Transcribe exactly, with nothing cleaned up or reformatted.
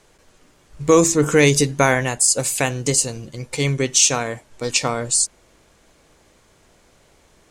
Both were created baronets of Fen Ditton in Cambridgeshire by Charles.